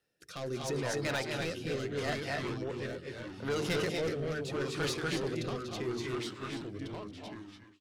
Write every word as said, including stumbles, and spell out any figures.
colleagues in there, and I can't really get at more. I really can't get more than one or two person people to talk to.